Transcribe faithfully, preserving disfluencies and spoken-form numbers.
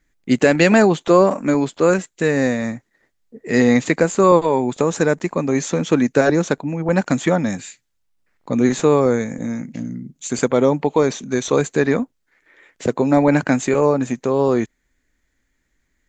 Y también me gustó, me gustó este, en este caso, Gustavo Cerati cuando hizo En Solitario sacó muy buenas canciones. Cuando hizo, eh, en- en- se separó un poco de, de Soda Stereo, sacó unas buenas canciones y todo, y